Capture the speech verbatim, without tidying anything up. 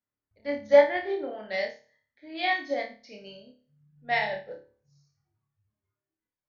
It is generally known as Crea Gentini marbles.